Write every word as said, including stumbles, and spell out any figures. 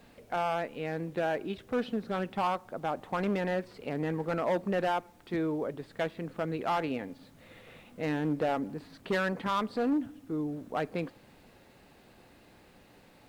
Uh, and uh, each person is going to talk about twenty minutes, and then we're going to open it up to a discussion from the audience. And um, this is Karen Thompson, who I think